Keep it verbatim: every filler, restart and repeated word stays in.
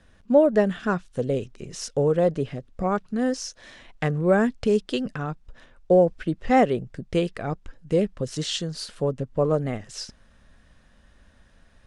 More than half the ladies already had partners and were taking up or preparing to take up their positions for the Polonaise.